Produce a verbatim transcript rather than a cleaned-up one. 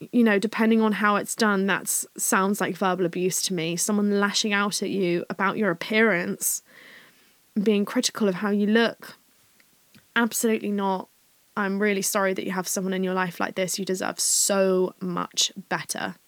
you know, depending on how it's done, that sounds like verbal abuse to me. Someone lashing out at you about your appearance, being critical of how you look. Absolutely not. I'm really sorry that you have someone in your life like this. You deserve so much better.